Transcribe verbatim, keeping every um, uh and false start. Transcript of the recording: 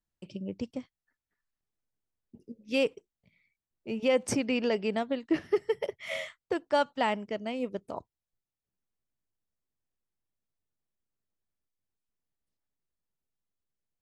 देखेंगे, ठीक है। ये ये अच्छी डील लगी ना, बिल्कुल। तो कब प्लान करना है ये बताओ।